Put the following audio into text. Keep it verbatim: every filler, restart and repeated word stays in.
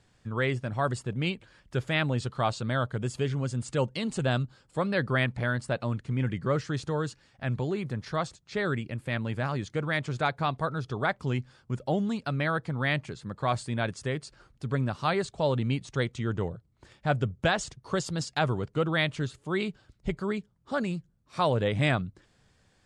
and raised and harvested meat to families across America. This vision was instilled into them from their grandparents that owned community grocery stores and believed in trust, charity, and family values. Good Ranchers dot com partners directly with only American ranchers from across the United States to bring the highest quality meat straight to your door. Have the best Christmas ever with Good Ranchers' free Hickory Honey Holiday Ham.